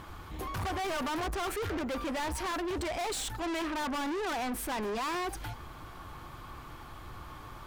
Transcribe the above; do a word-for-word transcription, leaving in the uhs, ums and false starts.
خدایا به ما توفیق بده که در ترویج عشق و مهربانی و انسانیت